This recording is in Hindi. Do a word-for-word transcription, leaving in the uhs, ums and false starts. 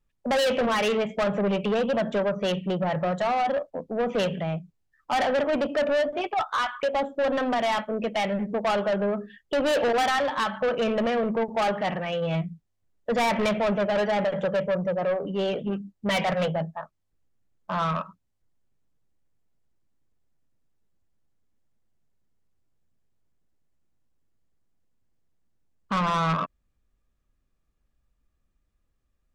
तो भाई ये तुम्हारी रिस्पॉन्सिबिलिटी है कि बच्चों को सेफली घर पहुंचाओ और वो सेफ रहे। और अगर कोई दिक्कत होती है तो आपके पास फोन नंबर है, आप उनके पेरेंट्स को कॉल कर दो, क्योंकि ओवरऑल आपको एंड में उनको कॉल करना ही है। तो चाहे अपने फोन से करो चाहे बच्चों के फोन से करो, ये मैटर नहीं करता। हाँ हाँ